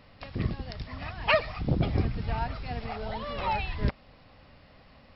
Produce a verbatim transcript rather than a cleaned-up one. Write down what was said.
You have to know that tonight, but the dog's got to be willing to work.